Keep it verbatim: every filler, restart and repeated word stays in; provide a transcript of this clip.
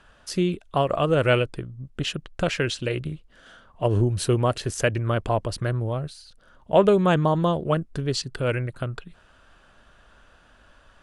See our other relative, Bishop Tusher's lady, of whom so much is said in my papa's memoirs, although my mamma went to visit her in the country.